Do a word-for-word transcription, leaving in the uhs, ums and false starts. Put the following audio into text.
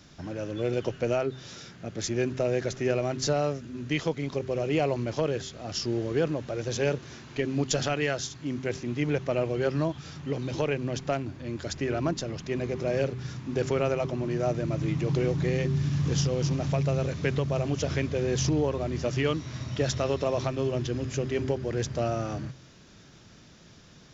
María Dolores de Cospedal, la presidenta de Castilla-La Mancha, dijo que incorporaría a los mejores a su gobierno. Parece ser que en muchas áreas imprescindibles para el gobierno los mejores no están en Castilla-La Mancha, los tiene que traer de fuera de la Comunidad de Madrid. Yo creo que eso es una falta de respeto para mucha gente de su organización que ha estado trabajando durante mucho tiempo por esta